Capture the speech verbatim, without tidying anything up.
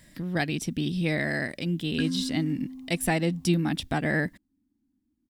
ready to be here, engaged and excited, do much better.